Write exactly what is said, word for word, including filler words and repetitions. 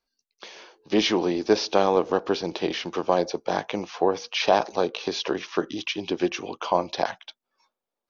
Visually, this style of representation provides a back-and-forth chat-like history for each individual contact.